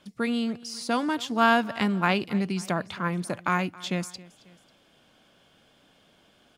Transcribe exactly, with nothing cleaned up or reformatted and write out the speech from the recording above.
bringing so much love and light into these dark times that I just